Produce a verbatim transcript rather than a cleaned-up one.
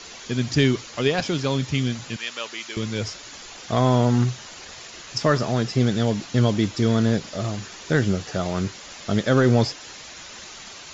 And then two, are the Astros the only team in, in the M L B doing this? Um, as far as the only team in M L B doing it, um, there's no telling. I mean, everyone wants